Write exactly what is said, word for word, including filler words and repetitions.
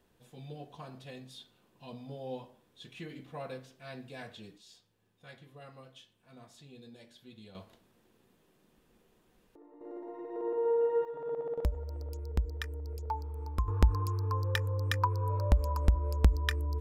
for more content on more security products and gadgets. Thank you very much, and I'll see you in the next video.